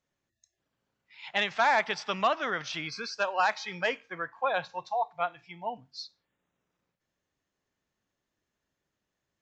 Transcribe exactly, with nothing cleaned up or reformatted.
And in fact, it's the mother of Jesus that will actually make the request we'll talk about in a few moments.